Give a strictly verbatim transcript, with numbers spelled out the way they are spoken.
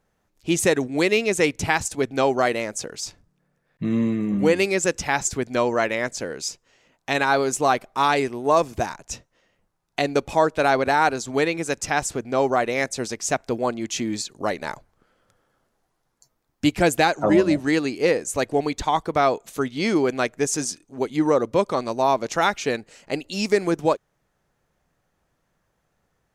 He said, winning is a test with no right answers. Mm. Winning is a test with no right answers. And I was like, I love that. And the part that I would add is winning is a test with no right answers except the one you choose right now. Because that really, really is. Like when we talk about for you, and like this is what you wrote a book on, the law of attraction, and even with what